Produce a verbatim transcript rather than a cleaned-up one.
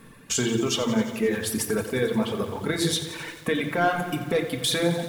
συζητούσαμε και στις τελευταίες μας ανταποκρίσεις, τελικά υπέκυψε